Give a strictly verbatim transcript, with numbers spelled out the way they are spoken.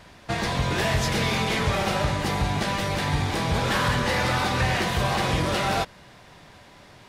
Let's clean you up. I never meant for you.